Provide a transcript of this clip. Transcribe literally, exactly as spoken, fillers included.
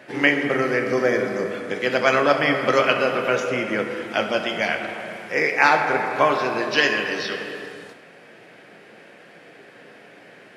membro del governo, perché la parola membro ha dato fastidio al Vaticano e altre cose del genere insomma.